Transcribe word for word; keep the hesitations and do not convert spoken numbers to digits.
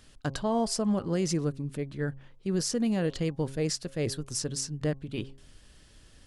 A tall, somewhat lazy-looking figure, he was sitting at a table face-to-face with the citizen deputy.